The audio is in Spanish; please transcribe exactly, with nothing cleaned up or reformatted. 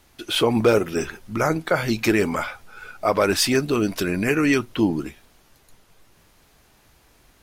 son verdes, blancas y cremas, apareciendo entre enero y octubre.